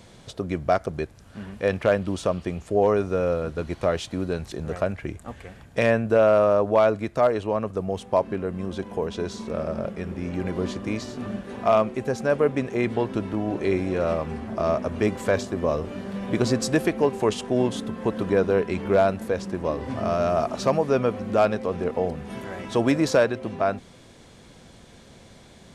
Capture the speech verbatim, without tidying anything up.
to give back a bit mm-hmm. and try and do something for the, the guitar students in right. the country. Okay. And uh, while guitar is one of the most popular music courses uh, in the universities, mm-hmm. um, it has never been able to do a, um, uh, a big festival because it's difficult for schools to put together a grand festival. Uh, some of them have done it on their own. Right. So we decided to ban